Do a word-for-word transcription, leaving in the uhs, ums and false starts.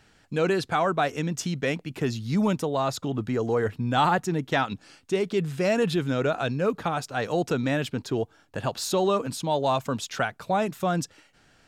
Nota is powered by M and T Bank because you went to law school to be a lawyer, not an accountant. Take advantage of Nota, a no-cost I O L T A management tool that helps solo and small law firms track client funds